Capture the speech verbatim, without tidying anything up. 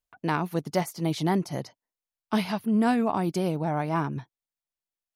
Now, with the destination entered, I have no idea where I am.